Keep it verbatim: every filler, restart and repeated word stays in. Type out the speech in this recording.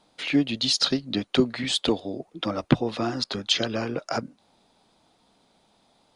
C'est le chef-lieu du district de Toguz Toro, dans la province de Jalal-Abd.